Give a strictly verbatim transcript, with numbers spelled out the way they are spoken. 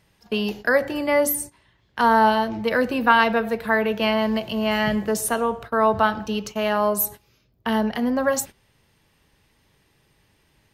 The earthiness, uh, the earthy vibe of the cardigan and the subtle pearl bump details, um, and then the rest.